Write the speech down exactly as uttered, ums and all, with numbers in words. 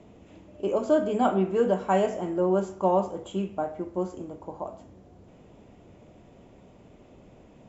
it also did not reveal the highest and lowest scores achieved by pupils in the cohort